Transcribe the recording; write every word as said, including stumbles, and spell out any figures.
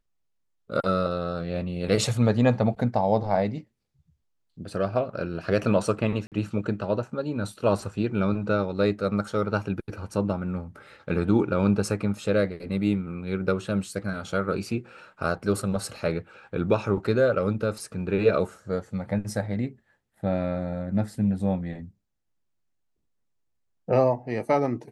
آه يعني العيشة في المدينة أنت ممكن تعوضها عادي. بصراحة الحاجات اللي ناقصاك يعني في الريف ممكن تعوضها في المدينة. صوت العصافير لو أنت والله عندك شجرة تحت البيت هتصدع منهم. الهدوء لو أنت ساكن في شارع جانبي من غير دوشة، مش ساكن على الشارع الرئيسي، هتوصل نفس الحاجة. البحر وكده لو أنت في اسكندرية أو في في مكان ساحلي، فنفس النظام يعني. اه، هي فعلا